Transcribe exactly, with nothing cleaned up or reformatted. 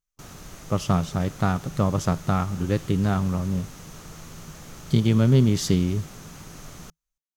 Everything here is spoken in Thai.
ประสาทสายตาจอประสาทตาหรือเรตินาของเราเนี่ยจริงๆมันไม่มีสี